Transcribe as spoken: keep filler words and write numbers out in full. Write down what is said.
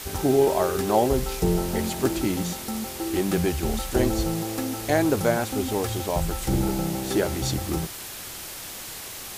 pool our knowledge, expertise, individual strengths, and the vast resources offered through the C I B C Group.